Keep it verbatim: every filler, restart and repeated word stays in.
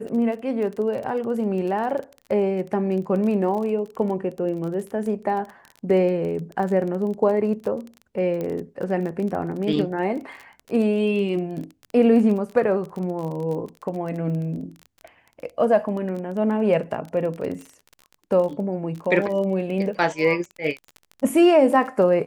mira que yo tuve algo similar eh, también con mi novio, como que tuvimos esta cita de hacernos un cuadrito, eh, o sea, él me pintaba una a mí, yo Sí. una a él, y, y lo hicimos, pero como, como en un, eh, o sea, como en una zona abierta, pero pues todo como muy Pero pues, cómodo, muy lindo. espacio de ustedes. Sí, exacto, e-